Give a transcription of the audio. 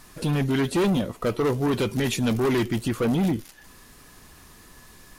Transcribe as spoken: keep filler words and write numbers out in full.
Бюллетени, в которых будет отмечено более пяти фамилий,